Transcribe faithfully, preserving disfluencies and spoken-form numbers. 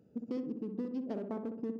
If you, if you do this at a barbecue